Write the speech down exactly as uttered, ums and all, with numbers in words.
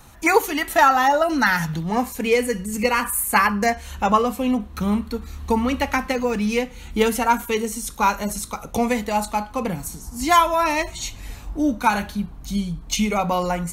E o Felipe foi lá, é Leonardo, uma frieza desgraçada. A bola foi no canto, com muita categoria. E aí o Ceará fez esses quatro, esses quatro, converteu as quatro cobranças. Já o Oeste, o cara que, que tirou a bola lá em